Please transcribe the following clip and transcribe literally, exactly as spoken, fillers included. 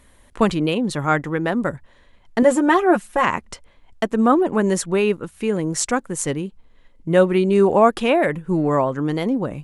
Pointy names are hard to remember, and as a matter of fact, at the moment when this wave of feeling struck the city, nobody knew or cared who were aldermen anyway.